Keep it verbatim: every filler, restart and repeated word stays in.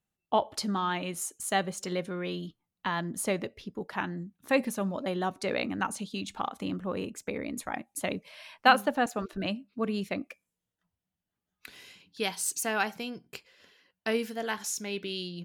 optimize service delivery um, so that people can focus on what they love doing. And that's a huge part of the employee experience, right? So that's the first one for me. What do you think? Yes. So I think over the last maybe